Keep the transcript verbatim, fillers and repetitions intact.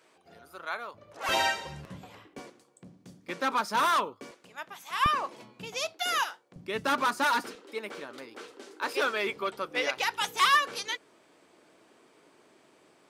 Eso es raro. ¿Qué te ha pasado? ¿Qué me ha pasado? ¿Qué es esto? ¿Qué te ha pasado? Tienes que ir al médico. ¿Has ido al médico estos días? ¿Pero qué ha pasado? ¿Qué no...